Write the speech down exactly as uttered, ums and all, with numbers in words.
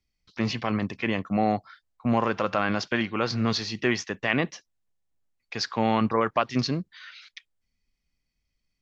principalmente querían como, como retratar en las películas. No sé si te viste Tenet, que es con Robert Pattinson.